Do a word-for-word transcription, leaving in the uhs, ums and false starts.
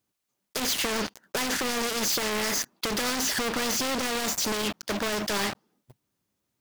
It's true, life really is generous to those who pursue their destiny, the boy thought.